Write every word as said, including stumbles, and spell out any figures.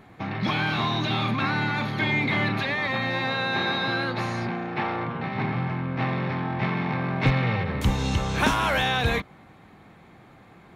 World of my fingertips.